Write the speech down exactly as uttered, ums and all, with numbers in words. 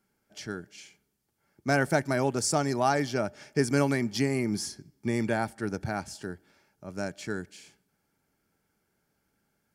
church. Matter of fact, my oldest son, Elijah, his middle name, James, named after the pastor of that church.